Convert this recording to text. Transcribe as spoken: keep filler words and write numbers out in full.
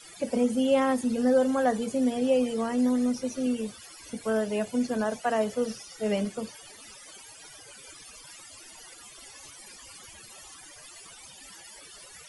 que tres días y yo me duermo a las diez y media y digo, ay no, no sé si, si podría funcionar para esos eventos.